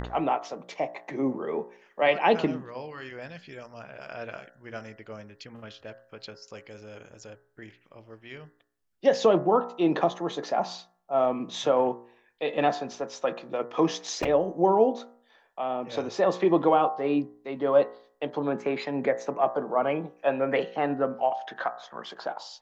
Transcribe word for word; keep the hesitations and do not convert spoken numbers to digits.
I'm not some tech guru, right? What I kind can. Of role were you in, if you don't mind? I, I, we don't need to go into too much depth, but just like as a as a brief overview. Yeah, so I worked in customer success. Um, so in essence, that's like the post-sale world. Um, yeah. So the salespeople go out, they they do it. Implementation gets them up and running, and then they hand them off to customer success.